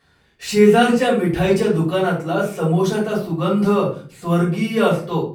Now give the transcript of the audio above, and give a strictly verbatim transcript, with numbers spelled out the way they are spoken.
शेजारच्या मिठाईच्या दुकानातला समोशाचा सुगंध स्वर्गीय असतो.